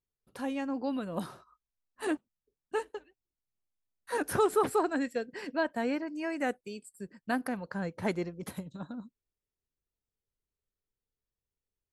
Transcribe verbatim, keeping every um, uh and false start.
タイヤのゴムのそうそうそうなんですよ。まあ、タイヤの匂いだって言いつつ、何回も嗅い嗅いでるみたいな。